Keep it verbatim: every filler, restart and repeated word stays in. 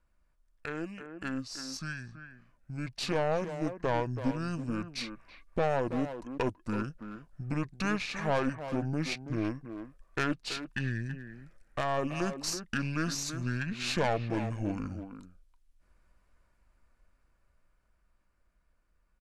L A ਸੀ ਵਿਚਾਰ ਵਟਾਂਦਰੇ ਵਿੱਚ ਭਾਰਤ ਅਤੇ ਬ੍ਰਿਟਿਸ਼ ਹਾਈ ਕਮਿਸ਼ਨਰ ਐਚ ਈ ਐਲੈਕਸ ਇਲਿਸ ਵੀ ਸ਼ਾਮਲ ਹੋਏ।